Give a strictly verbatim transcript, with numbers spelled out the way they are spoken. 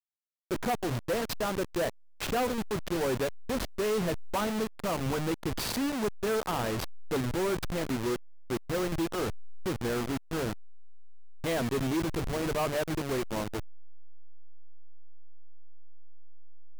The couple danced on the deck, shouting for joy that this day had finally come when they could see with their eyes the Lord's handiwork preparing the earth for their return. Ham didn't even complain about having to wait longer.